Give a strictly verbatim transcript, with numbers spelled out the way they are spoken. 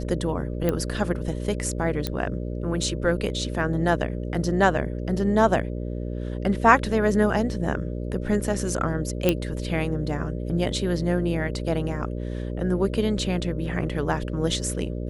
unlocked the door, but it was covered with a thick spider's web, and when she broke it, she found another, and another, and another. In fact, there was no end to them. The princess's arms ached with tearing them down, and yet she was no nearer to getting out, and the wicked enchanter behind her laughed maliciously,